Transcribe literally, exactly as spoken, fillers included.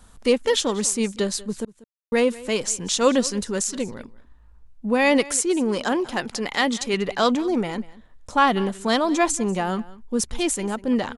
The official received us with a grave face and showed us into a sitting room, where an exceedingly unkempt and agitated elderly man, clad in a flannel dressing gown, was pacing up and down.